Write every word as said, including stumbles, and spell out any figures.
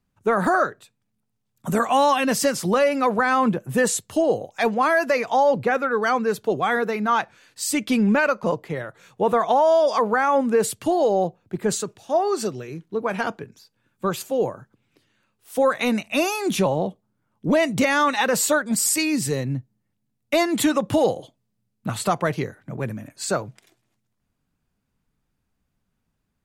They're hurt. They're all, in a sense, laying around this pool. And why are they all gathered around this pool? Why are they not seeking medical care? Well, they're all around this pool because supposedly, look what happens. Verse four, for an angel went down at a certain season into the pool. Now stop right here. Now, wait a minute. So